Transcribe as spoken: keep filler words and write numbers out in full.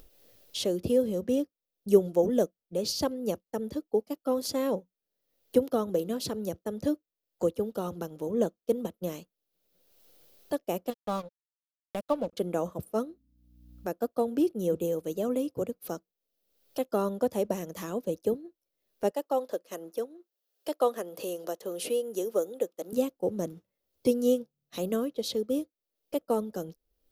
Sự thiếu hiểu biết dùng vũ lực để xâm nhập tâm thức của các con sao? Chúng con bị nó xâm nhập tâm thức của chúng con bằng vũ lực, kính bạch Ngài. Tất cả các con đã có một trình độ học vấn và các con biết nhiều điều về giáo lý của Đức Phật. Các con có thể bàn thảo về chúng và các con thực hành chúng. Các con hành thiền và thường xuyên giữ vững được tỉnh giác của mình. Tuy nhiên, hãy nói cho sư biết, các con cần